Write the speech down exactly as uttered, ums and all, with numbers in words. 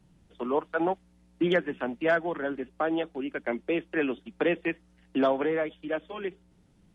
Solórzano, Villas de Santiago, Real de España, Jurica Campestre, Los Cipreses, La Obrera y Girasoles.